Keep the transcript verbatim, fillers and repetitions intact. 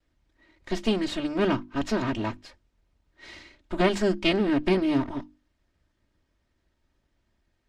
Christine Sølling Møller har tilrettelagt. Du kan altid genhøre den her og